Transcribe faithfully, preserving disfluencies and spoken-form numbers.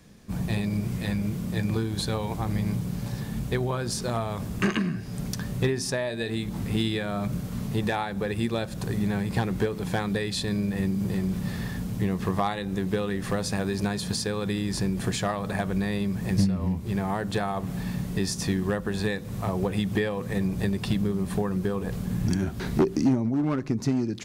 and and and lose. So I mean, it was uh, it is sad that he he uh, he died, but he left. You know, he kind of built the foundation and and you know provided the ability for us to have these nice facilities and for Charlotte to have a name. And so mm-hmm. you know, our job is to represent uh, what he built and and to keep moving forward and build it. Yeah, you know, we want to continue to